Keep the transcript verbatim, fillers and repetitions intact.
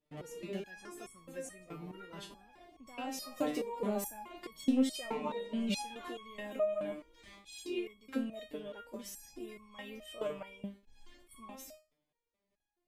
Os filhos da festa são Wesley Romana da szkoła. Da, sunt foarte bucuroasă, căci nu știam niște lucruri română și de când merg la curs e mai ușor, mai frumos.